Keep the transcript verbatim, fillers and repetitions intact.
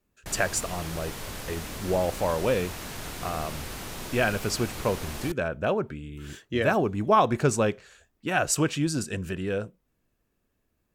text on like a wall far away. Um, yeah, and if a Switch Pro can do that, that would be yeah. that would be wild because like yeah, Switch uses NVIDIA